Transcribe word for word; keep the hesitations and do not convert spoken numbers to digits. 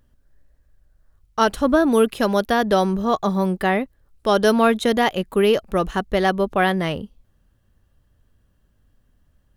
অথবা মোৰ ক্ষমতা দম্ভ অহংকাৰ পদমৰ্যদা একোৰেই প্ৰভাৱ পেলাব পৰা নাই